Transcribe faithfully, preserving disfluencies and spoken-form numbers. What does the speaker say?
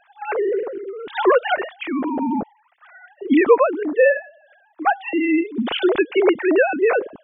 이러고 봤는데 마치 무슨 느낌이 드냐 하면